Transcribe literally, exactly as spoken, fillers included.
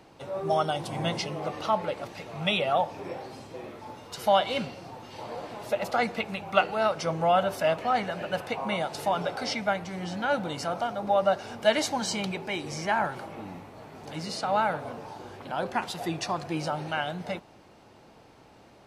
my name to be mentioned, the public have picked me out to fight him. If they pick Nick Blackwell, John Ryder, fair play, but they've picked me out to fight him. But Chris Eubank Junior is a nobody, so I don't know why they they just want to see him get beat. He's arrogant. He's just so arrogant. You know, perhaps if he tried to be his own man, people